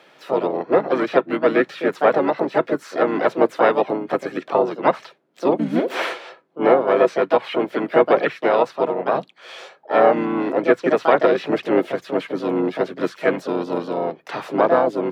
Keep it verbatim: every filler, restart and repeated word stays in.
Forderung, ne? Also ich habe mir überlegt, ich will jetzt weitermachen. Ich habe jetzt ähm, erstmal zwei Wochen tatsächlich Pause gemacht. So. Mhm. Ne, weil das ja doch schon für den Körper echt eine Herausforderung war. Ähm, und jetzt geht das weiter. Ich möchte mir vielleicht zum Beispiel so ein, ich weiß nicht, ob ihr das kennt, so, so, so Tough Mudder, so ein